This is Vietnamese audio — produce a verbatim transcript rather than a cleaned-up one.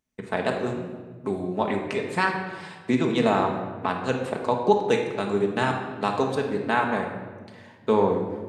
thì phải đáp ứng đủ mọi điều kiện khác. Ví dụ như là bản thân phải có quốc tịch là người Việt Nam, là công dân Việt Nam này, rồi